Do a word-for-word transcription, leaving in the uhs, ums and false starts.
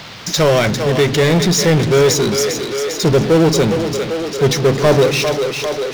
This time he began to send verses to the bulletin which were published.